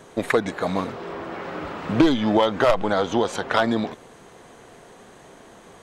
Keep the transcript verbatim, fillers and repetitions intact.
ufa di kama. There you are gab when I was a sakani.